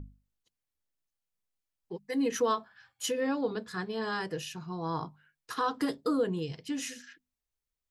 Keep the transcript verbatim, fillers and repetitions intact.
我跟你说，其实我们谈恋爱的时候啊，他更恶劣，就是